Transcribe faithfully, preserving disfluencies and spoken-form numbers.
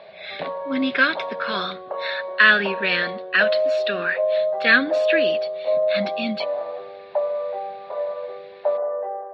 When he got the call, Ali ran out of the store, down the street, and into